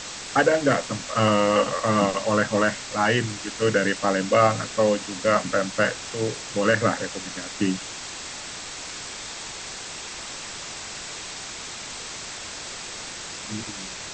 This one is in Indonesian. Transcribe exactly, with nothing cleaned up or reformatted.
ada nggak uh, uh, oleh-oleh lain gitu dari Palembang atau juga pempek itu bolehlah rekomendasi. Hmm.